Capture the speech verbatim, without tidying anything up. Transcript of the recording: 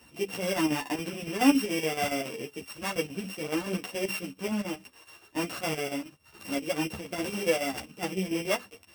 J'ai créé un, un Billy Village et euh, effectivement le but c'est vraiment de créer ce pont entre, euh, on va dire, entre Paris, euh, Paris et New York.